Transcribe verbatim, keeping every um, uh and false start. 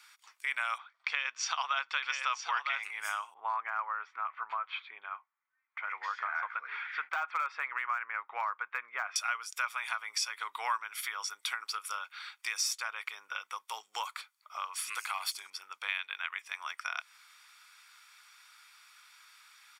you know, kids, all that type kids, of stuff working, you know, long hours, not for much, you know, try to work exactly. on something. So that's what I was saying, it reminded me of Gwar. But then, yes, I was definitely having Psycho Goreman feels in terms of the, the aesthetic and the, the, the look of mm-hmm. the costumes and the band and everything like that.